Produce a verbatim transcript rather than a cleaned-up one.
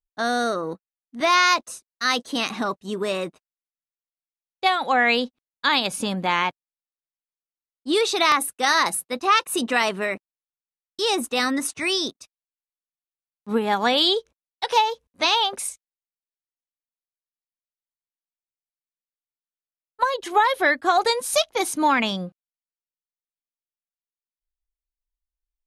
Oh, that I can't help you with. Don't worry, I assumed that. You should ask Gus, the taxi driver. He is down the street. Really? Okay, thanks. My driver called in sick this morning.